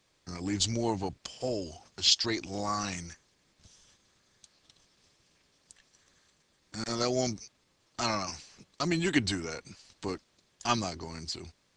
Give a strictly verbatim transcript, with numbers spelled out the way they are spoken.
Uh, it leaves more of a pole, a straight line. Uh, that won't, I don't know. I mean, you could do that, but I'm not going to.